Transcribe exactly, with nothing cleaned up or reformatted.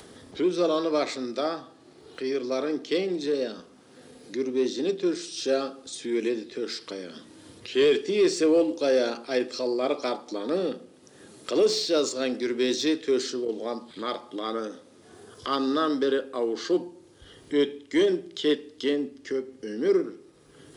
Tuz alanı başında kıyırların kenceye, gürbecini töşçe söyledi töşkaya. Kerti ese olkaya aytkalları kartlanı, kılıç yazgan gürbeci töşü olgan nartlanı. Andan beri avuşup, ötken ketken köp ömür,